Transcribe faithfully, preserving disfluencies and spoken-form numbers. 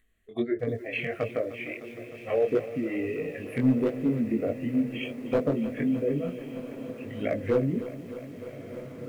الجزء الثاني في عشرين خمسة وعشرين. هو بيحكي الفيلم بيحكي بيبقى فيه بطل الفيلم دايما في الأجزاء دي